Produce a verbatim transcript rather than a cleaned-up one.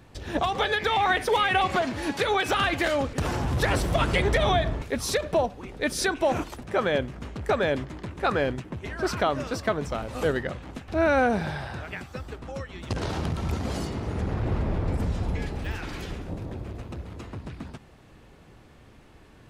Open the door, it's wide open! Do as I do! Just fucking do it! It's simple, it's simple. Come in, come in, come in. Just come, just come inside. There we go. Uh. I got something for you.